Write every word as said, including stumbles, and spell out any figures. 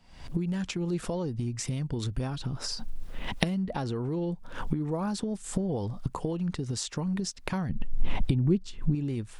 We naturally follow the examples about us, and as a rule, we rise or fall according to the strongest current in which we live.